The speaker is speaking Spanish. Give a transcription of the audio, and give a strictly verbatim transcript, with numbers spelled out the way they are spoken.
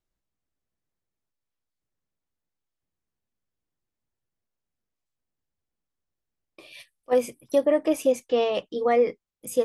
Pues yo creo que si es que igual, si